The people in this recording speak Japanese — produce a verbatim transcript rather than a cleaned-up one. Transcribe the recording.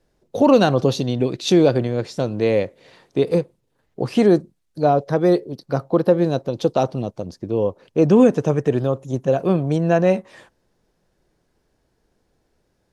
コロナの年にろ中学入学したんで、で、え、お昼が食べ、学校で食べるようになったのちょっと後になったんですけど、え、どうやって食べてるのって聞いたら、うん、みんなね、